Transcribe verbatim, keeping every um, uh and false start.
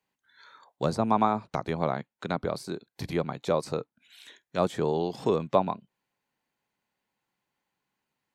晚上妈妈打电话来，跟他表示弟弟要买轿车，要求慧文帮忙。